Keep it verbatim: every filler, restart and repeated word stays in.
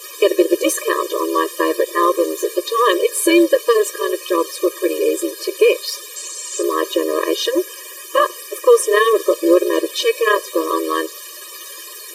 get a bit of a discount on my favourite albums at the time. It seemed that those kind of jobs were pretty easy to get for my generation. But, of course, now we've got the automated checkouts, we've got online